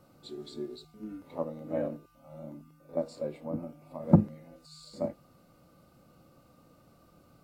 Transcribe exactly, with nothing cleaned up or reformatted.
as you receive as mm. carrying a mail. Um, at that stage, one hundred five megahertz.